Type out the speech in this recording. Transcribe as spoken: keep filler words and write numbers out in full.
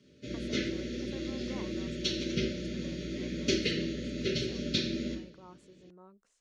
Glasses and mugs.